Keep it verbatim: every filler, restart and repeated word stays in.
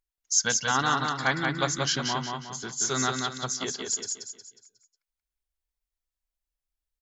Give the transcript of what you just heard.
Svetlana hat keinen blassen Schimmer, was letzte Nacht passiert ist.